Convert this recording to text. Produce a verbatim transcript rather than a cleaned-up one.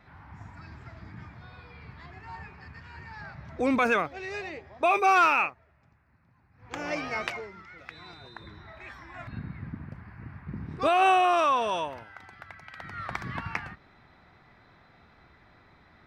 Un pase más. ¡Bomba! ¡Ay, la pompa! ¡Oh!